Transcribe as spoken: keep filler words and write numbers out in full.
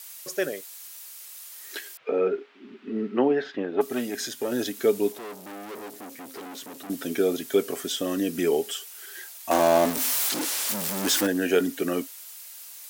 stejný. Uh, no jasně, za první, jak jsi správně říkal, bylo to Blue Computer, my jsme tomu tenkrát říkali profesionálně B I O C a my jsme neměli žádný turnaj